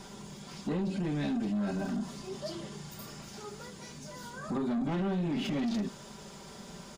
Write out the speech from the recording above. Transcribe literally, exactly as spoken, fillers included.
ఏం ప్రియమైన బిడ్డలారా, ఒక గంభీరమైన విషయం ఏంటంటే